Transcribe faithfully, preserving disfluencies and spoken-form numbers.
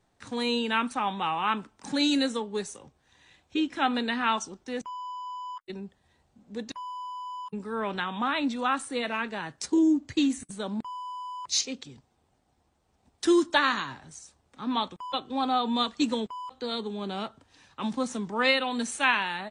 clean. I'm talking about I'm clean as a whistle. He come in the house with this and with the girl. Now, mind you, I said I got two pieces of chicken, two thighs. I'm about to fuck one of them up. He gonna fuck the other one up. I'm gonna put some bread on the side.